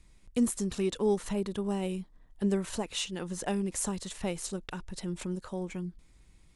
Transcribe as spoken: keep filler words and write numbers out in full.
Instantly it all faded away, and the reflection of his own excited face looked up at him from the cauldron.